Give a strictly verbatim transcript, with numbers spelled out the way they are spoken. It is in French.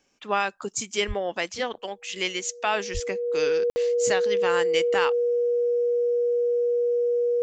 toi quotidiennement, on va dire. Donc, je les laisse pas jusqu'à que ça arrive à un état